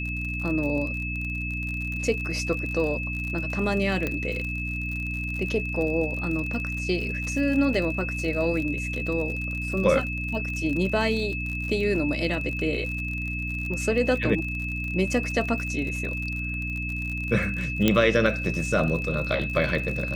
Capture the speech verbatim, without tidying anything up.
あのチェックしとくとなんかたまにあるんで、で結構あのパクチー普通のでもパクチーが多いんですけど、そのさパクチーにばいっていうのも選べて、もうそれだとめちゃくちゃパクチーですよ。にばいじゃなくて実はもっとなんかいっぱい入ってるみたいな